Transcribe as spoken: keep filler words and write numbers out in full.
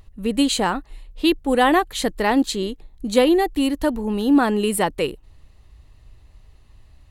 विदिशा ही पुराणाक्षत्रांची जैन तीर्थभूमी मानली जाते.